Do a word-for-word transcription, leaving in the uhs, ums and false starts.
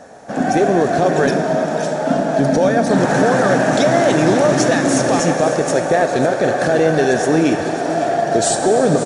He's able to recover it. Duboya from the corner again. He loves that spot. Buckets like that, they're not going to cut into this lead. The score in the